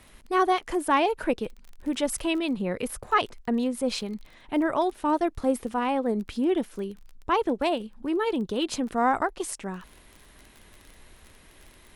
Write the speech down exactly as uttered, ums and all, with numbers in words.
Now that Keziah Cricket, who just came in here, is quite a musician, and her old father plays the violin beautifully. By the way, we might engage him for our orchestra.